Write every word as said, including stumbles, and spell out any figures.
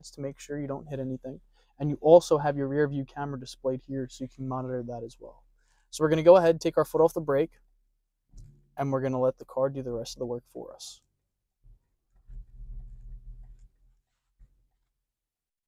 to make sure you don't hit anything. And you also have your rear view camera displayed here, so you can monitor that as well. So we're going to go ahead and take our foot off the brake, and we're going to let the car do the rest of the work for us.